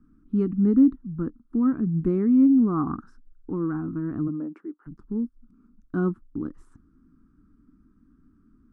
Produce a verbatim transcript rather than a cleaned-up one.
He admitted but for unvarying laws, or rather elementary principles, of bliss.